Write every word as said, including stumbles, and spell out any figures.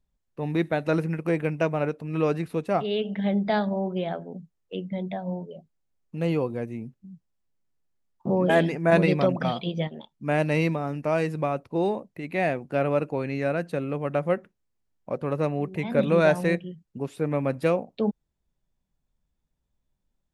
तुम भी पैंतालीस मिनट को एक घंटा बना रहे हो, तुमने लॉजिक सोचा? एक घंटा हो गया वो। एक घंटा हो गया। नहीं हो गया जी। हो मैं गया। नहीं मैं नहीं मुझे तो अब मानता। घर ही जाना है। मैं नहीं मानता इस बात को। ठीक है, घर वर कोई नहीं जा रहा, चल लो फटाफट। और थोड़ा सा मूड ठीक मैं कर नहीं लो, ऐसे जाऊंगी। गुस्से में मत जाओ। तुम